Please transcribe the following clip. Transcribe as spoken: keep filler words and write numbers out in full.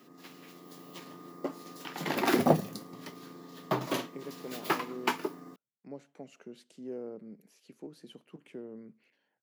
Exactement. Alors, je moi, je pense que ce qui, hem, ce qu'il faut, c'est surtout que,